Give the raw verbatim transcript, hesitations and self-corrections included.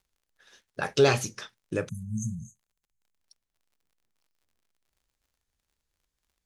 La clásica. La-